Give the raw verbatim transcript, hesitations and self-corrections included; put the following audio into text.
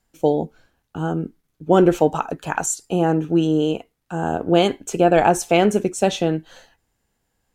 full, um, wonderful podcast. And we uh, went together as fans of Accession